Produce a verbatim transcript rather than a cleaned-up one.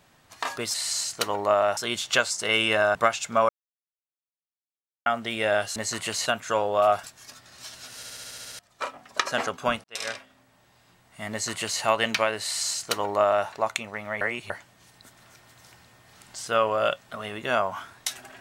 This little, uh, so it's just a uh, brushed motor around the, uh, this is just central, uh, central point there. And this is just held in by this little, uh, locking ring right here. So, uh, away we go.